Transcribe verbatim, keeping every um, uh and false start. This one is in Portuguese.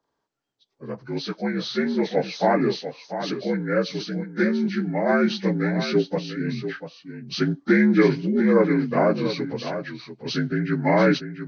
Porque você conhecendo as suas falhas, você conhece, você entende mais também o seu paciente. Você entende as vulnerabilidades do seu paciente. Você entende mais